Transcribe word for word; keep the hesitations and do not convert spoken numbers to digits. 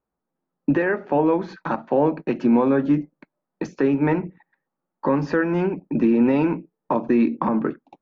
There follows a folk etymology statement concerning the name of the Umbrian.